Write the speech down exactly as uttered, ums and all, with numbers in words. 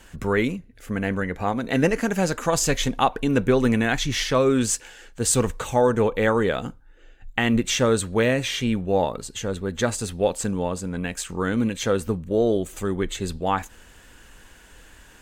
Bree from a neighboring apartment. And then it kind of has a cross-section up in the building, and it actually shows the sort of corridor area, and it shows where she was. It shows where Justice Watson was in the next room, and it shows the wall through which his wife...